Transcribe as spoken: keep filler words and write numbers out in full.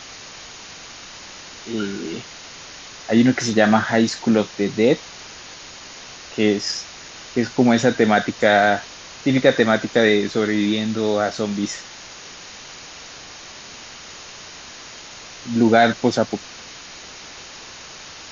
Eh, hay uno que se llama High School of the Dead, que es, que es como esa temática, típica temática de sobreviviendo a zombies. Lugar posapo-